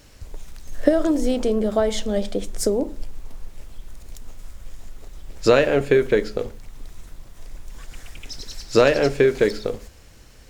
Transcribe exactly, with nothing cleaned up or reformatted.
Hören Sie den Geräuschen richtig zu? Sei ein Filmtexter. Sei ein Filmtexter.